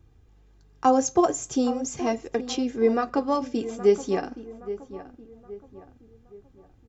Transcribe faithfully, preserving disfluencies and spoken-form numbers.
Our sports teams have achieved remarkable feats this year.